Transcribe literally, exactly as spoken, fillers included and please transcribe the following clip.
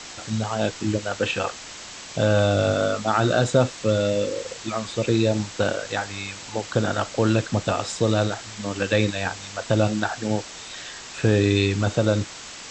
في النهاية كلنا بشر. آه، مع الأسف آه، العنصرية مت- يعني ممكن أن أقول لك متأصلة. نحن لدينا يعني مثلا نحن في مثلا